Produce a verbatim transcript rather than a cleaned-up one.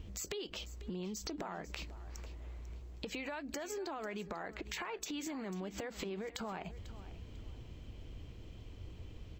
Speak means to bark. If your dog doesn't already bark, try teasing them with their favorite toy.